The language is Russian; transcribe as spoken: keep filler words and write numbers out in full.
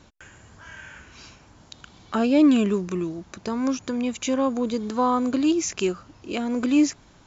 а я не люблю потому что мне вчера будет два английских и английский